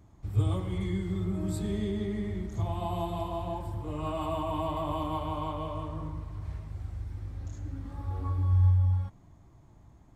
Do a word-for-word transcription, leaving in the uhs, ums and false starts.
The music of the